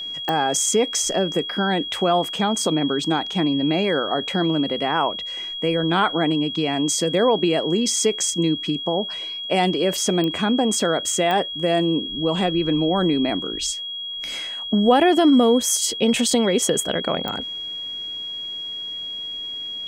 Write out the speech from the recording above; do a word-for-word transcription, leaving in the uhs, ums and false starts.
Uh, six of the current twelve council members, not counting the mayor, are term limited out. They are not running again, so there will be at least six new people. And if some incumbents are upset, then we'll have even more new members. What are the most interesting races that are going on?